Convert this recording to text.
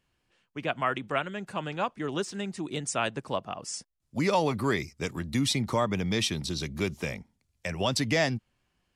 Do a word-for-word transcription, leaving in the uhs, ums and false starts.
We got Marty Brenneman coming up. You're listening to Inside the Clubhouse. We all agree that reducing carbon emissions is a good thing. And once again,